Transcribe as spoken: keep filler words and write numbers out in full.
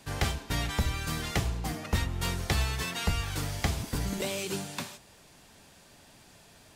Baby,